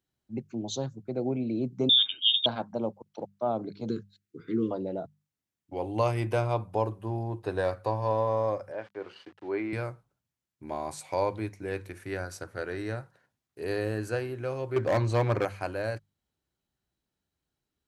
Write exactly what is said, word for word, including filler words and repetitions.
ليك في المصايف وكده، قول لي ايه الدنيا في دهب ده لو كنت رحتها قبل كده، وحلو ولا لا؟ والله دهب برضو طلعتها آخر شتوية مع أصحابي، طلعت فيها سفرية. إيه، زي اللي هو بيبقى نظام الرحلات.